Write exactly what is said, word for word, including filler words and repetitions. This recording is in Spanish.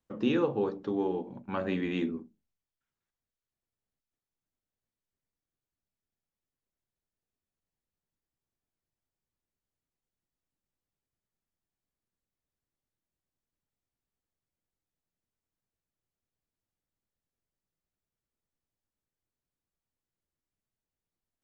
partidos o estuvo más dividido?